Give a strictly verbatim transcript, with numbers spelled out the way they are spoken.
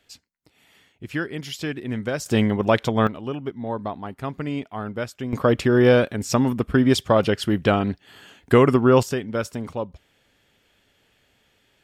If you're interested in investing and would like to learn a little bit more about my company, our investing criteria, and some of the previous projects we've done, go to the Real Estate Investing Club.